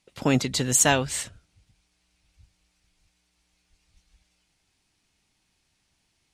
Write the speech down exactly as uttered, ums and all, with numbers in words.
pointed to the south.